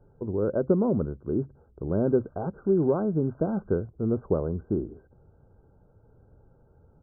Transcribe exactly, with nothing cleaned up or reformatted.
where, at the moment at least, the land is actually rising faster than the swelling seas.